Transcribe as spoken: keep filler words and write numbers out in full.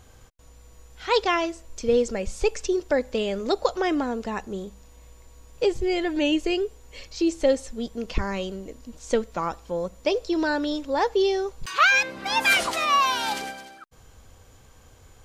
Hi guys! Today is my sixteenth birthday and look what my mom got me. Isn't it amazing? She's so sweet and kind, so thoughtful. Thank you, Mommy. Love you. Happy birthday!